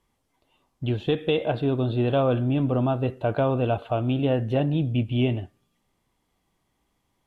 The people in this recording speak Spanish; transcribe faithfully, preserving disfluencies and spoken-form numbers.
Giuseppe ha sido considerado el miembro más destacado de la familia Gianni Bibbiena.